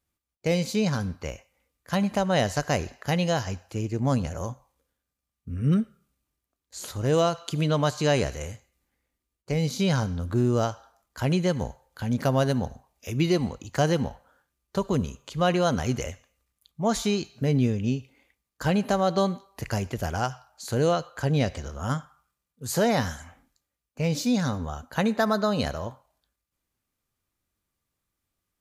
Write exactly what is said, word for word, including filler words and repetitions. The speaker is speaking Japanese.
天津飯って、カニ玉やさかいカニが入っているもんやろ。ん？それは君の間違いやで。天津飯の具は、カニでもカニカマでもエビでもイカでも、特に決まりはないで。もしメニューに、カニ玉丼って書いてたら、それはカニやけどな。嘘やん。天津飯はカニ玉丼やろ。